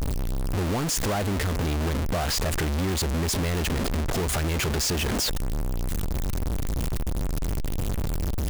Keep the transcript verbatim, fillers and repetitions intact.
The once thriving company went bust after years of mismanagement and poor financial decisions.